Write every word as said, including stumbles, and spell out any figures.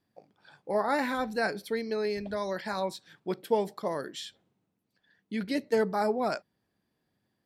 Or I have that three million dollar house with twelve cars. You get there by what?